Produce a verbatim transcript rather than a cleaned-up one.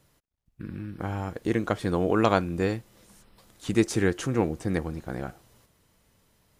음, 아, 이름값이 너무 올라갔는데 기대치를 충족을 못했네 보니까 내가.